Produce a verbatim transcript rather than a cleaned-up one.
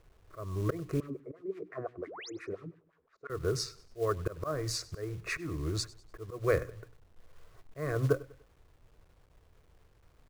from linking any application, service, or device they choose to the web. And